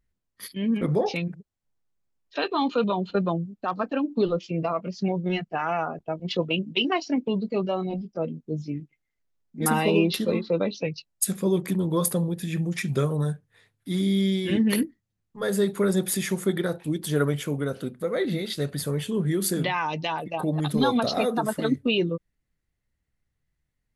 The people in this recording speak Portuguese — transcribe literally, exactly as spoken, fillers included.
Foi Uhum, bom? sim. Foi bom, foi bom, foi bom. Tava tranquilo, assim, dava pra se movimentar. Tava um show bem, bem mais tranquilo do que o da no auditório, inclusive. Você falou Mas que foi, não, foi bastante. você falou que não gosta muito de multidão, né? E Uhum. mas aí, por exemplo, esse show foi gratuito, geralmente show gratuito vai mais gente, né? Principalmente no Rio, você Dá, dá, dá, ficou dá. muito Não, mas foi, lotado, tava foi. tranquilo.